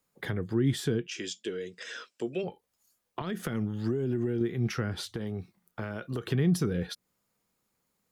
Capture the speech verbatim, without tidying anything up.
kind of research he's doing. But what I found really, really interesting uh, looking into this